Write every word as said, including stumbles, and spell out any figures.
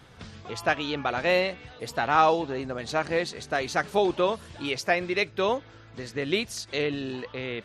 Está Guillem Balaguer, está Arau leyendo mensajes, está Isaac Fouto y está en directo desde Leeds el eh,